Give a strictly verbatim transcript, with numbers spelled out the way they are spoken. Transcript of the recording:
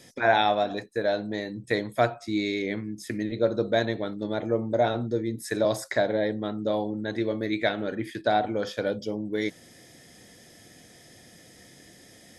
Sparava letteralmente. Infatti, mh, se mi ricordo bene, quando Marlon Brando vinse l'Oscar e mandò un nativo americano a rifiutarlo, c'era John Wayne